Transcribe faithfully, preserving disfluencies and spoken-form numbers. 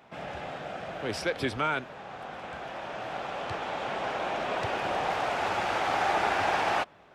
Well, he slipped his man.